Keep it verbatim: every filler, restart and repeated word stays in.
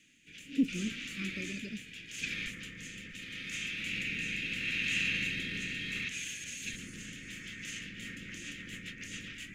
Santai banget ya.